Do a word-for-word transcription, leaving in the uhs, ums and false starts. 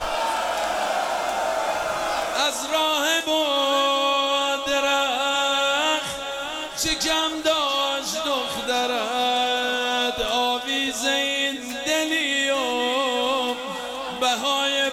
از راه بود درخت چه کم داشت دخترت، آویزه این دلی و بهای